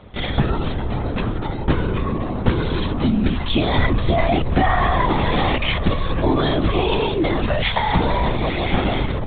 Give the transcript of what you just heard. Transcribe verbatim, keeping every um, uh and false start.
Can't take back what we never had.